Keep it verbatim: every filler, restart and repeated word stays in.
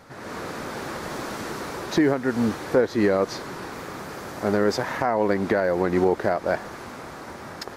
two hundred thirty yards, and there is a howling gale when you walk out there.